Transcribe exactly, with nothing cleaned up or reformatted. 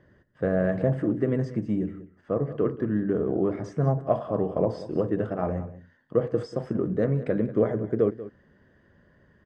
فكان في قدامي ناس كتير، فرحت قلت ال... وحسيت ان انا اتاخر وخلاص الوقت دخل عليا. رحت في الصف اللي قدامي كلمت واحد وكده،